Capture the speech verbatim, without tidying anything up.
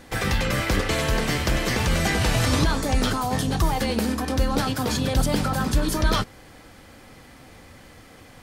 何点か大きな声で言うことではないかもしれませんが、男女いそな